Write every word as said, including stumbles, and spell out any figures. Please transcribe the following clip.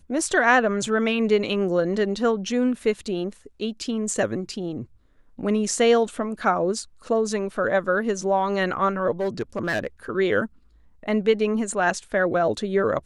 Mister Adams remained in England until June fifteenth, eighteen seventeen, when he sailed from Cowes, closing forever his long and honorable diplomatic career, and bidding his last farewell to Europe.